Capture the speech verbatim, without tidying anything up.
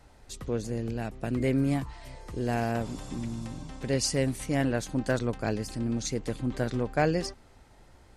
Después de la pandemia, la presencia en las juntas locales. Tenemos siete juntas locales.